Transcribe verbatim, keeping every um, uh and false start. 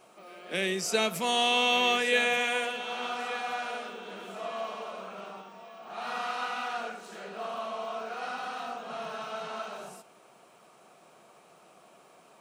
ای صفای